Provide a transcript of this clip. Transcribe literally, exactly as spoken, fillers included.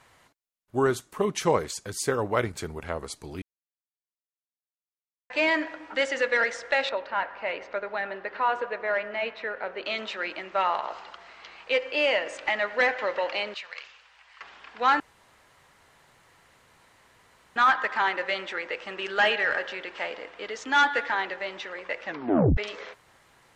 were as pro-choice as Sarah Weddington would have us believe. Again, this is a very special type case for the women because of the very nature of the injury involved. It is an irreparable injury. One, not the kind of injury that can be later adjudicated. It is not the kind of injury that can be